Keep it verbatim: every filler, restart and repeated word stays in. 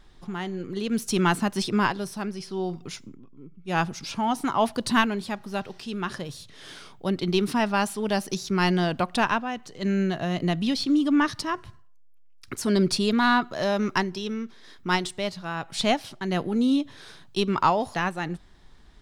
mein Lebensthema. Es hat sich immer alles, haben sich so ja, Chancen aufgetan und ich habe gesagt, okay, mache ich. Und in dem Fall war es so, dass ich meine Doktorarbeit in, äh, in der Biochemie gemacht habe. Zu einem Thema, ähm, an dem mein späterer Chef an der Uni eben auch da sein